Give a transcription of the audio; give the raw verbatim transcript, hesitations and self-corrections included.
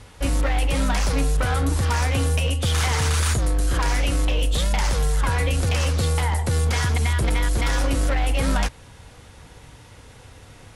Bragging like we from Harding H S. Harding H S. Harding H S. Now, now, now, now we bragging like